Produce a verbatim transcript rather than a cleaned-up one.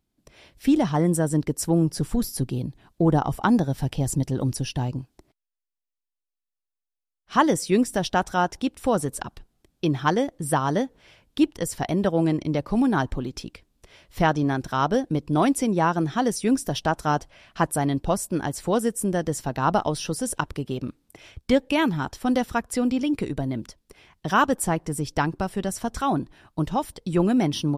Viele Hallenser sind gezwungen, zu Fuß zu gehen oder auf andere Verkehrsmittel umzusteigen. Halles jüngster Stadtrat gibt Vorsitz ab. In Halle, Saale, gibt es Veränderungen in der Kommunalpolitik. Ferdinand Rabe, mit neunzehn Jahren Halles jüngster Stadtrat, hat seinen Posten als Vorsitzender des Vergabeausschusses abgegeben. Dirk Gernhardt von der Fraktion Die Linke übernimmt. Rabe zeigte sich dankbar für das Vertrauen und hofft, junge Menschen